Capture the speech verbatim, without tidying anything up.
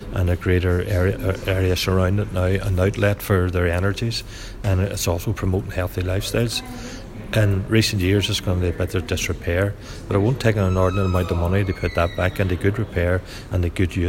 and a greater area, area surrounding now, an outlet for their energies, and it's also promoting healthy lifestyles. In recent years it's going to be a bit of disrepair, but it won't take an inordinate amount of money to put that back into good repair and the good use